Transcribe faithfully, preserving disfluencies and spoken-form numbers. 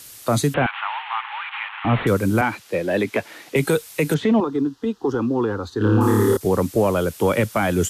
sitä asioiden lähteellä. Eli eikö, eikö sinullakin nyt pikkusen muljehda sille monipuuron puolelle tuo epäilys